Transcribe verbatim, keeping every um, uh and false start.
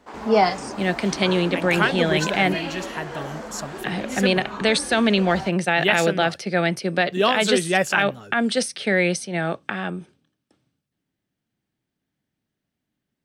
Yes. you know, continuing to I bring kind of wish healing. that And Avengers had done something I, I mean, similar. there's so many more things I, I Yes would and love no. to go into, but The I answer is just, yes I, and no. I'm just curious, you know, um,